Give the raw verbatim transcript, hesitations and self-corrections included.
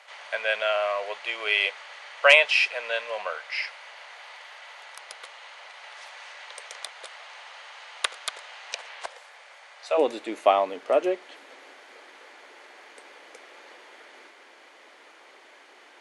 and then uh, we'll do a branch, and then we'll merge. So we'll just do File, New Project.